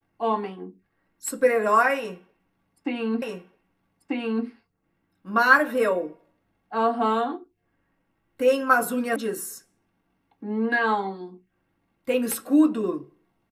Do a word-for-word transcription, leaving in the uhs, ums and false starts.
Homem. Super-herói? Sim. Sim. Marvel? Aham. Uhum. Tem umas unhas? Não. Tem escudo?